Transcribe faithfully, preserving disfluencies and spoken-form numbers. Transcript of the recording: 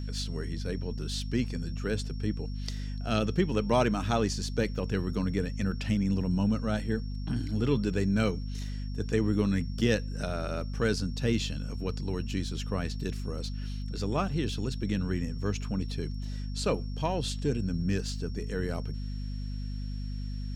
where he's able to speak and address the people. Uh, the people that brought him, I highly suspect, thought they were going to get an entertaining little moment right here. Little did they know that they were going to get a presentation of what the Lord Jesus Christ did for us. There's a lot here, so let's begin reading it. Verse twenty-two. So Paul stood in the midst of the Areopagus